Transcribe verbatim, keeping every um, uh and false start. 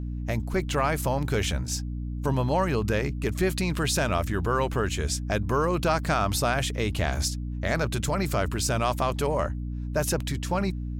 and quick-dry foam cushions. For Memorial Day, get fifteen percent off your Burrow purchase at burrow.com slash ACAST and up to twenty-five percent off outdoor. That's up to twenty